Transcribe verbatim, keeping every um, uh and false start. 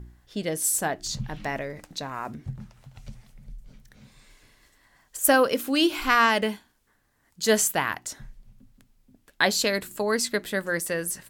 he does such a better job. So if we had just that, I shared four scripture verses